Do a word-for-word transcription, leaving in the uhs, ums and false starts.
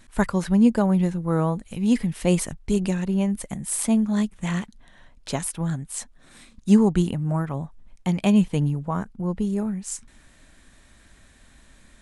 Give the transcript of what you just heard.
Freckles, when you go into the world, if you can face a big audience and sing like that just once, you will be immortal, and anything you want will be yours.